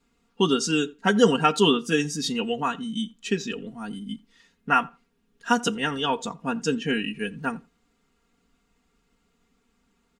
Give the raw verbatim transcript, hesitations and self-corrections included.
或者是他认为他做的这件事情有文化意义，确实有文化意义，那他怎么样要转换正确的语言，让